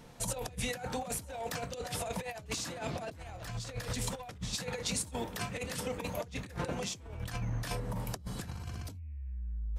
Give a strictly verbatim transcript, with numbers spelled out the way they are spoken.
Vai virar doação pra toda a favela, encher a panela. Chega de fome, chega de suco, haters pro bem, pode que tamo junto.